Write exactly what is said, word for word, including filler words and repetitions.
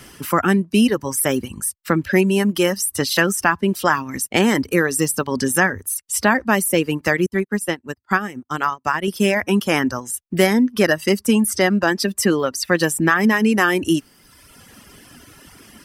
For unbeatable savings, from premium gifts to show-stopping flowers and irresistible desserts, start by saving thirty-three percent with Prime on all body care and candles. Then get a fifteen-stem bunch of tulips for just nine ninety-nine each.